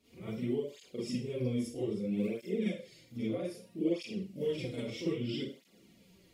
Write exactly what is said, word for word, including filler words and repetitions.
от его повседневного использования на теле девайс очень-очень хорошо лежит